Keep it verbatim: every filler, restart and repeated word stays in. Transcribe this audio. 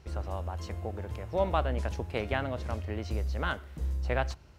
있어서 마치 꼭 이렇게 후원받으니까 좋게 얘기하는 것처럼 들리시겠지만 제가